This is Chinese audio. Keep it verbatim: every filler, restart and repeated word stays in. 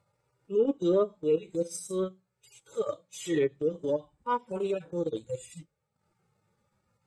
卢德维格斯特是德国巴伐利亚州的一个市。